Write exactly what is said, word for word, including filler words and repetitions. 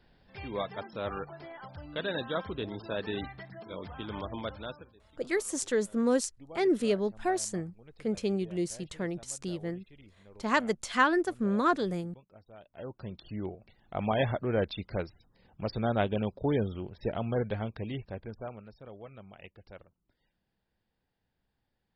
Cewa kasar kada na ja ku da nisa dai ga wakilin Muhammad Nasir. But your sister is the most enviable person, continued Lucy, turning to Stephen, to have the talent of modeling. Ayyukan kiwo, amma ya haɗu da cikas. Masana na ganin ko yanzu sai an mayar da hankali kafin samun nasarar wannan ma'aikatar.